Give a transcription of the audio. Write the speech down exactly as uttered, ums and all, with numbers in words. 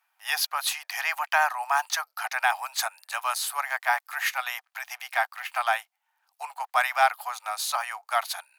यसपछि धेरैवटा रोमाञ्चक घटना हुन्छन् जब स्वर्गका कृष्णले पृथ्वीका कृष्णलाई उनको परिवार खोज्न सहयोग गर्छन्।